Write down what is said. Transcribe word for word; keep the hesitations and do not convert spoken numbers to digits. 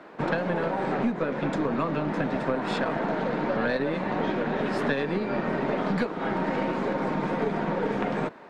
Terminal, you bump into a London twenty twelve shark. Ready, steady, go!